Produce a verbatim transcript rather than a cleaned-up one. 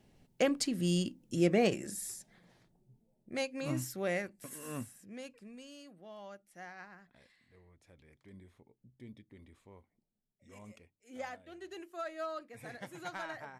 M T V E M As. Make me mm. sweat, mm. make me water. The water there, twenty twenty-four, yonke. Yeah, twenty twenty-four yonke.